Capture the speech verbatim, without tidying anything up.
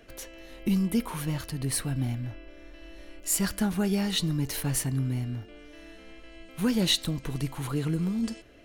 une découverte de soi-même. Certains voyages nous mettent face à nous-mêmes. Voyage-t-on pour découvrir le monde